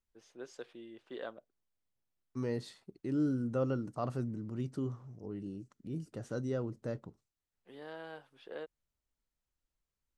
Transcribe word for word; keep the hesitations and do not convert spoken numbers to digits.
بس لسه في في امل. ماشي. ايه الدولة اللي اتعرفت بالبوريتو والكاساديا والتاكو؟ ياه مش قادر.